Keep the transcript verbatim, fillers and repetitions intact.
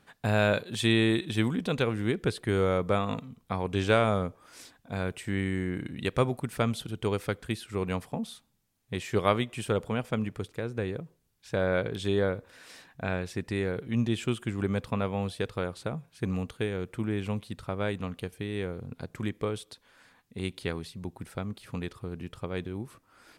Euh, j'ai, j'ai voulu t'interviewer parce que, euh, ben, alors déjà, euh, tu, il n'y a pas beaucoup de femmes torréfactrices aujourd'hui en France. Et je suis ravi que tu sois la première femme du podcast d'ailleurs. Ça, j'ai, euh, euh, c'était euh, une des choses que je voulais mettre en avant aussi à travers ça. C'est de montrer euh, tous les gens qui travaillent dans le café, euh, à tous les postes, et qu'il y a aussi beaucoup de femmes qui font des tra- du travail de ouf.